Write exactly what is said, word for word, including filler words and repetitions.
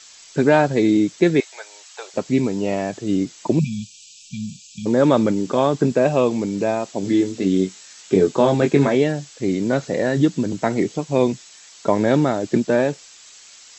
Thực ra thì cái việc mình tự tập gym ở nhà thì cũng được. Ừm, nếu mà mình có kinh tế hơn mình ra phòng gym thì, kiểu, có mấy cái máy á, thì nó sẽ giúp mình tăng hiệu suất hơn. Còn nếu mà kinh tế